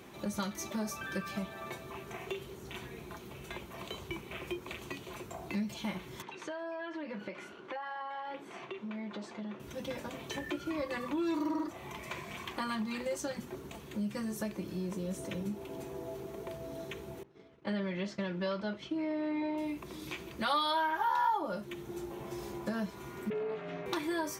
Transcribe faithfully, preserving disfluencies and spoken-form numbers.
That's not supposed to, okay. Okay, so we can fix that. We're just gonna put it on top of here and then and I'm doing this one because it's like the easiest thing. And then we're just gonna build up here. No! Ugh. My house.